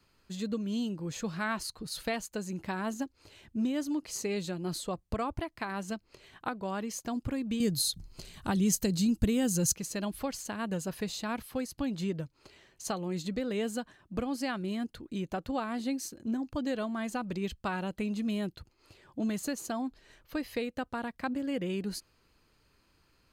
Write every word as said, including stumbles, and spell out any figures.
de domingo, churrascos, festas em casa, mesmo que seja na sua própria casa, agora estão proibidos. A lista de empresas que serão forçadas a fechar foi expandida. Salões de beleza, bronzeamento e tatuagens não poderão mais abrir para atendimento. Uma exceção foi feita para cabeleireiros